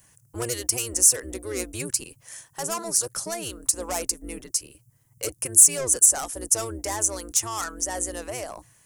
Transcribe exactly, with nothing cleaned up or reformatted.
when it attains a certain degree of beauty, has almost a claim to the right of nudity. It conceals itself in its own dazzling charms as in a veil.